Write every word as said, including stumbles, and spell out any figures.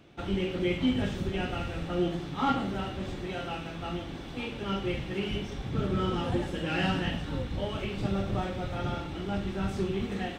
committee का शुक्रिया अदा करता हूँ, आप हज़रात का शुक्रिया अदा करता हूँ कि इतना बेहतरीन प्रोग्राम आपने सजाया है और इंशाअल्लाह तबारक व तआला अल्लाह की ज़ात से उम्मीद है